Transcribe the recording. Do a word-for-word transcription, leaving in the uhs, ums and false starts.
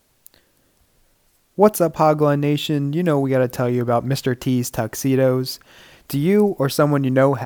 What's up, Hogline Nation? You know we gotta tell you about Mister T's Tuxedos. Do you or someone you know